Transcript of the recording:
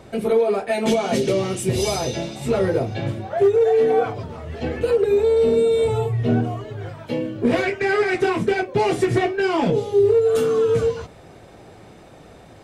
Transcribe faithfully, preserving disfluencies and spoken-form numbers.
And for the whole of N Y, don't ask me why. Florida. Right there, right off that pussy from now.